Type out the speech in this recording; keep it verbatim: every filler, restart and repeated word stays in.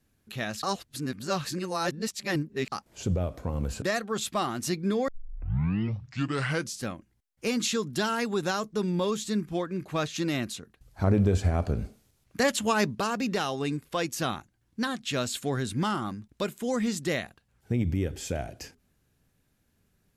It's about promise. That response ignored get a headstone, and she'll die without the most important question answered. How did this happen? That's why Bobby Dowling fights on, not just for his mom, but for his dad. I think he'd be upset.